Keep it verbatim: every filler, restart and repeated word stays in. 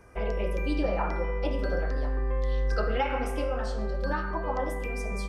riprese video e audio e di fotografia. Scoprirai come scrivere una sceneggiatura o come allestire un semplice